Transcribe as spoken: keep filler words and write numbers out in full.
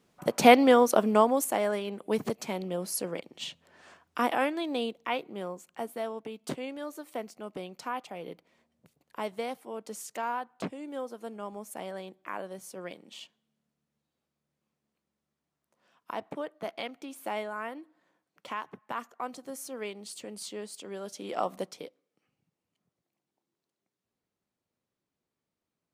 the ten mils of normal saline with the ten mil syringe. I only need eight mils as there will be two mils of fentanyl being titrated. I therefore discard two mils of the normal saline out of the syringe. I put the empty saline cap back onto the syringe to ensure sterility of the tip.